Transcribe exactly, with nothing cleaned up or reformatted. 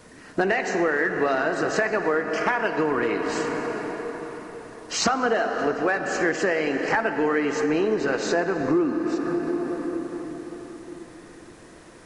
The next word was, the second word, categories. Sum it up with Webster saying categories means a set of groups.